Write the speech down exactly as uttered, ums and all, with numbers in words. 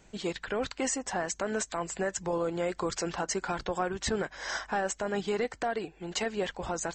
Երկրորդ կեսից Հայաստանը ստանձնեց Բոլոնիայի գործընթացի քարտուղարությունը։ Հայաստանը երեք տարի, մինչև երկու հազար